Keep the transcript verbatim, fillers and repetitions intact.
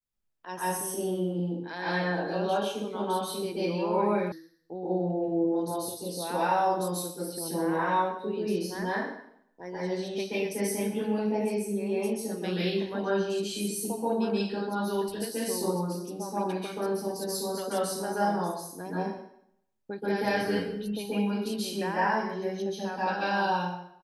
Assim, ah, eu acho que o nosso interior, o nosso pessoal, o nosso profissional, tudo isso, né? Mas a gente tem que ter sempre muita resiliência também, como a gente se comunica com as outras pessoas, principalmente quando são pessoas próximas a nós, né? Porque às vezes a gente tem muita intimidade e a gente acaba